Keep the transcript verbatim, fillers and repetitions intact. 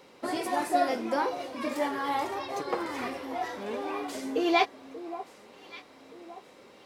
Juste passer là-dedans. Et là